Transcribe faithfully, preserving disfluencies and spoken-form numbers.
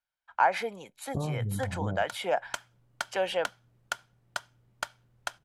而是你自己自主的去，就是